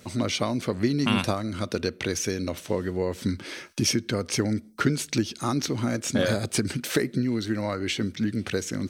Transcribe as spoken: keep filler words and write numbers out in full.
Mal schauen, vor wenigen mhm. Tagen hat er der Presse noch vorgeworfen, die Situation künstlich anzuheizen. Ja. Er hat sie mit Fake News, wie normal bestimmt Lügenpresse und